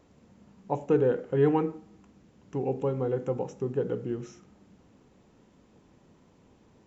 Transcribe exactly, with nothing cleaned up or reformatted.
after that I didn't want to open my letterbox to get the bills